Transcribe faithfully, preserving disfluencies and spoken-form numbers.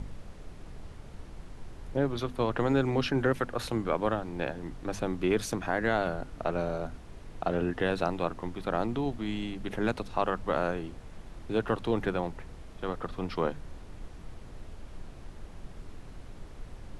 ايوه بالظبط. هو كمان الموشن جرافيك اصلا بيبقى عباره عن يعني مثلا بيرسم حاجه على على الجهاز عنده، على الكمبيوتر عنده، وبيخليها تتحرك بقى ي- زي كرتون كده، ممكن شبه كرتون شويه.